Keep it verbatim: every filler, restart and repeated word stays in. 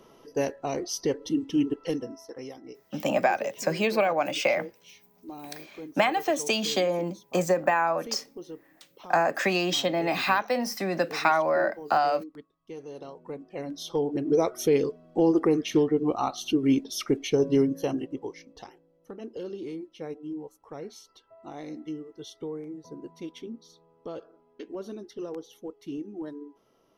that I stepped into independence at a young age. Think about it. So here's what I want to share. Manifestation is about uh, creation, and it happens through the power of together at our grandparents' home, and without fail, all the grandchildren were asked to read scripture during family devotion time. From an early age, I knew of Christ. I knew the stories and the teachings, but it wasn't until I was fourteen when